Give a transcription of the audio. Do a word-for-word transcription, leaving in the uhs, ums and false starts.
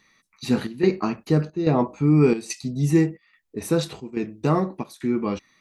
j'arrivais à capter un peu euh, ce qu'il disait. Et ça, je trouvais dingue parce que bah,